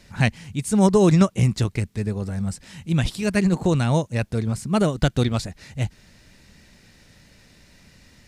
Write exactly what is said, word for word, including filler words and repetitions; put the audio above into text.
はい、いつも通りの延長決定でございます。今弾き語りのコーナーをやっております。まだ歌っておりません。え